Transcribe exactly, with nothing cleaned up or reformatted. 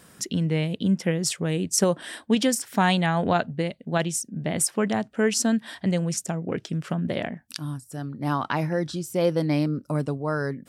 in the interest rate. So we just find out what be, what is best for that person, and then we start working from there. Awesome. Now, I heard you say the name or the word